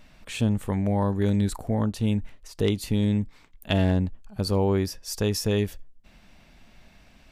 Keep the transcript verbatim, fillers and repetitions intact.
for more Real News Quarantine. Stay tuned, and as always, stay safe.